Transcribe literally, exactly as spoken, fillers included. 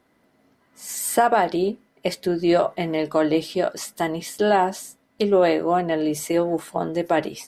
Savary estudió en el Colegio Stanislas y luego en el Liceo Buffon de París.